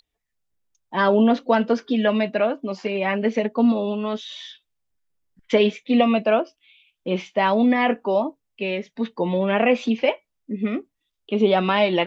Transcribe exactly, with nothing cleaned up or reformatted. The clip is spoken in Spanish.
a unos cuantos kilómetros, no sé, han de ser como unos seis kilómetros, está un arco que es pues como un arrecife, uh-huh, que se llama el